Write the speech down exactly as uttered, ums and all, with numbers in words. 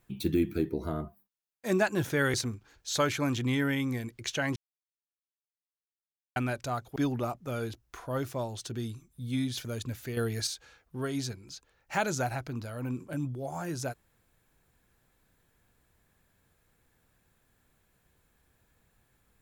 to do people harm. And that nefarious social engineering and exchange and that dark build up those profiles to be used for those nefarious reasons. How does that happen, Darren, and, and why is that?